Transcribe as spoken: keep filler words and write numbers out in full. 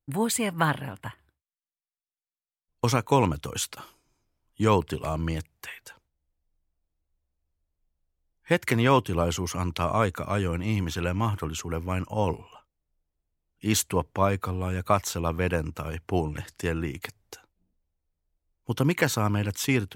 Vuosien varrelta. Osa kolmetoista. Joutilaan mietteitä. Hetken joutilaisuus antaa aika ajoin ihmiselle mahdollisuuden vain olla. Istua paikallaan ja katsella veden tai puunlehtien liikettä. Mutta mikä saa meidät siirtymään